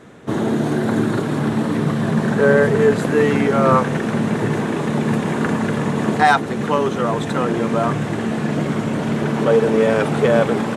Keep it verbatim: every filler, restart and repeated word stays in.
There is the uh, aft enclosure I was telling you about, laid in the aft cabin.